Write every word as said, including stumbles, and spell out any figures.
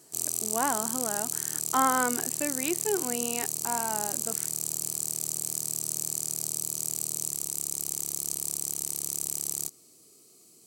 Well, hello. Um, so recently, uh, the